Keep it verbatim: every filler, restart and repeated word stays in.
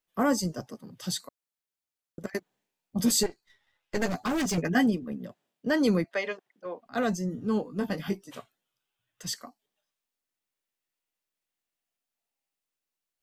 アラジンだったと思う、確か。私、え、だからアラジンが何人もいるの。何人もいっぱいいるんだけど、アラジンの中に入ってた。確か。